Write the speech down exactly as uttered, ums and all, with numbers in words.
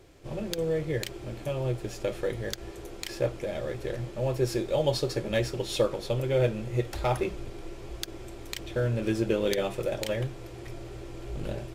I'm going to go right here. I kind of like this stuff right here. Except that right there. I want this, it almost looks like a nice little circle. So I'm going to go ahead and hit copy. Turn the visibility off of that layer. I'm going to